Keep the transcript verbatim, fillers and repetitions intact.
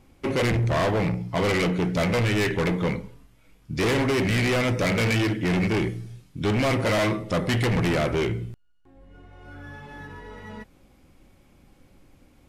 பாவம் அவர்களுக்கு தண்டனையை கொடுக்கும். தேவனுடைய நீதியான தண்டனையில் இருந்து துன்மார்க்கரால் தப்பிக்க முடியாது.